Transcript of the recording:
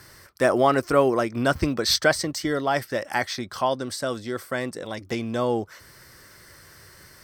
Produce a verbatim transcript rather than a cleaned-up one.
that want to throw like nothing but stress into your life, that actually call themselves your friends, and like they know